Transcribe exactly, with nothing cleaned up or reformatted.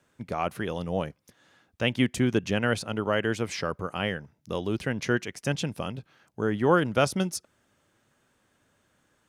Godfrey, Illinois. Thank you to the generous underwriters of Sharper Iron, the Lutheran Church Extension Fund, where your investments